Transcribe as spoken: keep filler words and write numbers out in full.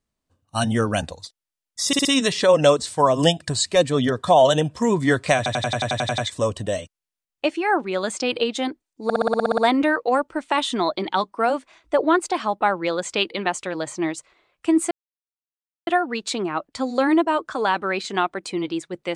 on your rentals. See the show notes for a link to schedule your call and improve your cash flow today. If you're a real estate agent, lender, or professional in Elk Grove that wants to help our real estate investor listeners, consider reaching out to learn about collaboration opportunities with this